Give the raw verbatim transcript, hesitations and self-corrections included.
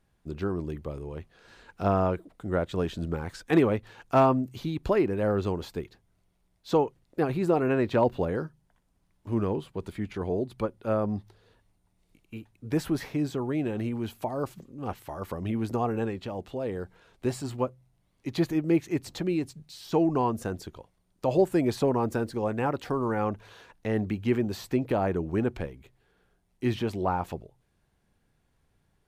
the German league, by the way. Uh, congratulations, Max. Anyway, um, he played at Arizona State. So now he's not an N H L player. Who knows what the future holds? But um, he, this was his arena, and he was far, not far from. He was not an N H L player. This is what it just it makes. It's to me, it's so nonsensical. The whole thing is so nonsensical, and now to turn around and be giving the stink eye to Winnipeg is just laughable.